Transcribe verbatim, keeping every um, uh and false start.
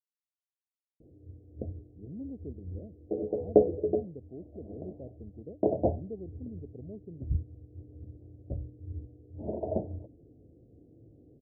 என்னங்க சொல்றீங்க? இந்த போஸ்ட்ல வேலை பார்த்தும் கூட இந்த வருஷம் நீங்க ப்ரமோஷன்